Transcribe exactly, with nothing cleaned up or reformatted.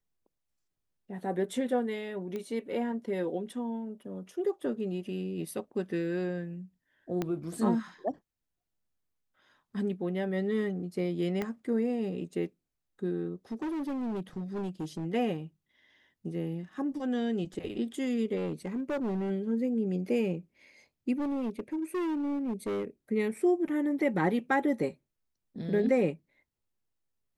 야, 나 며칠 전에 우리 집 애한테 엄청 저 충격적인 일이 있었거든. 어, 왜 무슨 아, 일이야? 아니 뭐냐면은 이제 얘네 학교에 이제 그 국어 선생님이 두 분이 계신데 이제 한 분은 이제 일주일에 이제 한 번 오는 선생님인데 이분이 이제 평소에는 이제 그냥 수업을 하는데 말이 빠르대. 응? 그런데